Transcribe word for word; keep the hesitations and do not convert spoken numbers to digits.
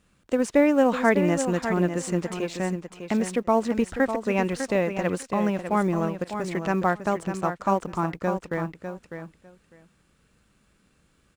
There was very little heartiness in the tone of this invitation, and Mister Balderby perfectly understood that it was only a formula which Mister Dunbar felt himself called upon to go through.